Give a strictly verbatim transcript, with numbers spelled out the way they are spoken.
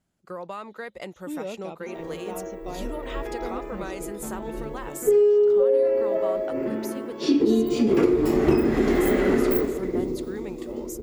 Girl Bomb grip and professional grade blades, you don't have to compromise and settle for less. Conair Girl Bomb equips you with the for men's grooming tools.